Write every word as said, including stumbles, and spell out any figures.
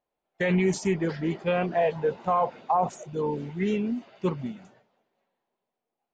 Can you see the beacon at the top of the wind turbine?